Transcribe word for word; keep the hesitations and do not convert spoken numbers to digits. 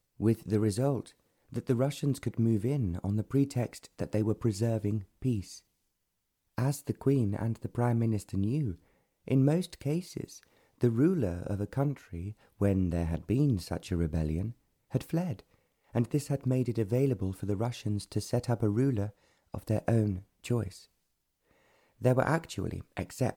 with the result that the Russians could move in on the pretext that they were preserving peace. As the Queen and the Prime Minister knew, in most cases the ruler of a country, when there had been such a rebellion, had fled, and this had made it available for the Russians to set up a ruler of their own choice. There were actually, except